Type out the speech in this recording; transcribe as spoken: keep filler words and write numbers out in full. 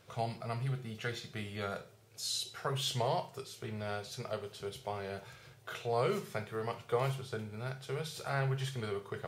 com, and I'm here with the J C B uh, Pro Smart that's been uh, sent over to us by uh, Clo. Thank you very much, guys, for sending that to us. And we're just going to do a quick